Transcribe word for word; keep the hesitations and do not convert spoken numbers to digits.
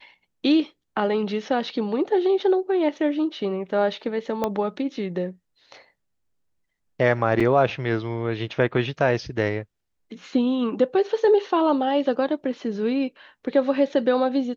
E, além disso, eu acho que muita gente não conhece a Argentina, então eu acho que vai ser uma boa pedida. É, Mari, eu acho mesmo, a gente vai cogitar essa ideia. Sim, depois você me fala mais, agora eu preciso ir, porque eu vou receber uma visita